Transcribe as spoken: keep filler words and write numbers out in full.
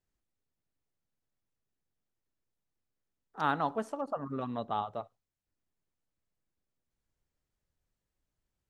Ah, no, questa cosa non l'ho notata.